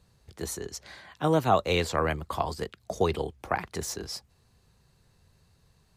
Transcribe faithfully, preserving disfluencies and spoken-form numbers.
practices. I love how A S R M calls it coital practices.